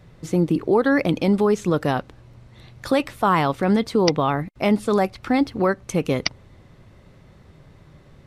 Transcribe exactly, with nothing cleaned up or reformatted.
Using the Order and Invoice lookup. Click File from the toolbar and select Print Work Ticket.